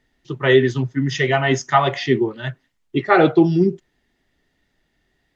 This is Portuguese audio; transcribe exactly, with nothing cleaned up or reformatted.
para eles um filme chegar na escala que chegou, né? E, cara, eu tô muito